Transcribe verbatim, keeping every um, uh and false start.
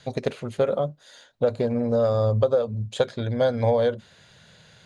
كتير في الفرقة، لكن آه، بدأ بشكل ما إن هو يرجع